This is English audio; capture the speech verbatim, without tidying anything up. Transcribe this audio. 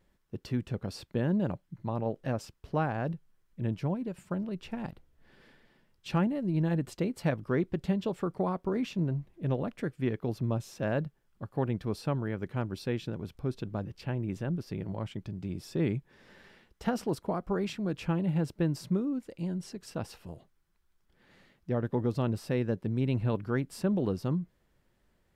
The two took a spin in a Model S Plaid and enjoyed a friendly chat. China and the United States have great potential for cooperation in, in electric vehicles, Musk said, according to a summary of the conversation that was posted by the Chinese embassy in Washington, D C Tesla's cooperation with China has been smooth and successful. The article goes on to say that the meeting held great symbolism